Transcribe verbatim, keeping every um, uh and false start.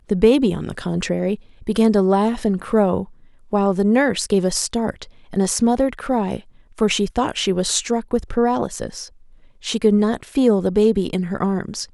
The baby, on the contrary, began to laugh and crow, while the nurse gave a start and a smothered cry, for she thought she was struck with paralysis. She could not feel the baby in her arms.